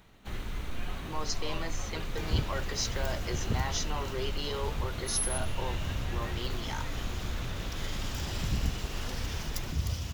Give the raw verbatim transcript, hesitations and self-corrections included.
The most famous symphony orchestra is National Radio Orchestra of Romania.